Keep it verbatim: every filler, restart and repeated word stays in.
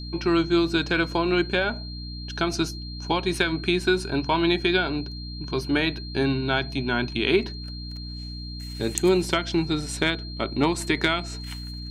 to review the telephone repair, which comes with forty-seven pieces and one minifigure, and it was made in nineteen ninety-eight. There are two instructions to the set, but no stickers.